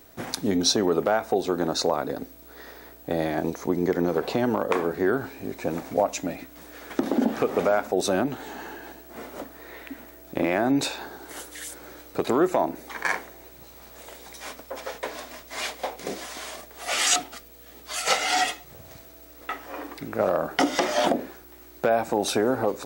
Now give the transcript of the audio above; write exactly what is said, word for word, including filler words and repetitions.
you can see where the baffles are going to slide in. And if we can get another camera over here, you can watch me put the baffles in and put the roof on. We've got our baffles here, hopefully